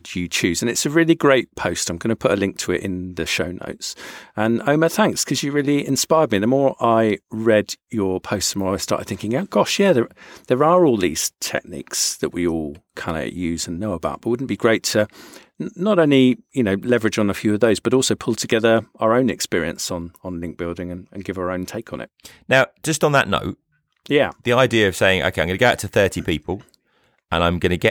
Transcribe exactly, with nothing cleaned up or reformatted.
you choose. And it's a really great post. I'm going to put a link to it in the show notes. And Omer, thanks, because you really inspired me. The more I read your post, the more I started thinking, oh gosh, yeah, there, there are all these techniques that we all kind of use and know about, but wouldn't it be great to not only, you know, leverage on a few of those, but also pull together our own experience on, on link building and, and give our own take on it. Now, just on that note, yeah, the idea of saying, okay, I'm going to go out to thirty people and I'm going to get